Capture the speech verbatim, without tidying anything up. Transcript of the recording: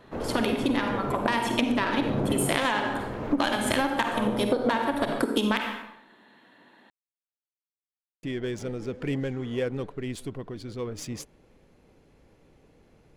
Cho đến khi nào mà có ba chị em gái thì sẽ là gọi là sẽ là tạo thành một cái vợt ba phép thuật cực kỳ mạnh. Je vezana za primjenu jednog pristupa koji se zove sistem.